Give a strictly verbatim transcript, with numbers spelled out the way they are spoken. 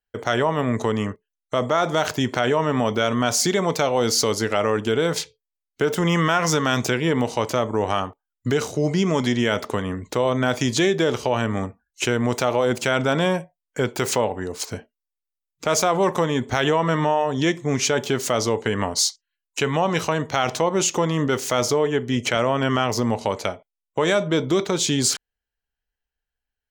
پیاممون کنیم و بعد وقتی پیام ما در مسیر متقاعد سازی قرار گرفت بتونیم مغز منطقی مخاطب رو هم به خوبی مدیریت کنیم تا نتیجه دلخواهمون که متقاعد کردنه اتفاق بیفته. تصور کنید پیام ما یک موشک فضاپیماست که ما میخوایم پرتابش کنیم به فضای بیکران مغز مخاطب. باید به دو تا چیز